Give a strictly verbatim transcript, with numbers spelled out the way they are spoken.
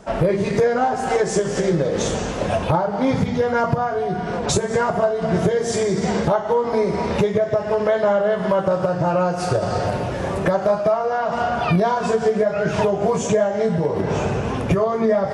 Έχει τεράστιες ευθύνες. Αρνήθηκε να πάρει ξεκάθαρη τη θέση ακόμη και για τα κομμένα ρεύματα τα χαράτσια. Κατά τα άλλα, μοιάζεται για τους φτωχούς και ανήμπορους. Και όλοι